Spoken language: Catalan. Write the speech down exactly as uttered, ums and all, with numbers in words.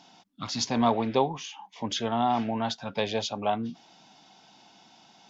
El sistema Windows funciona amb una estratègia semblant.